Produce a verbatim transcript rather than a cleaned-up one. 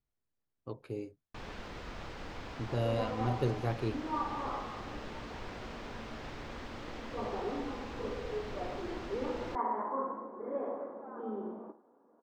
اوكي. انت المركز بتاعك ايه؟